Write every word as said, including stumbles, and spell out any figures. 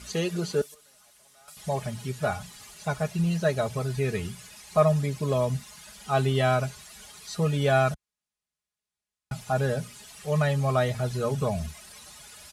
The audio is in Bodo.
से गोसो मावथांखिफ्रा साखाथिनि जायगाफोर जेरै पारम्बिकुलम, आलियार, शोलियार आरो अनायमलाई हाजोआव दं।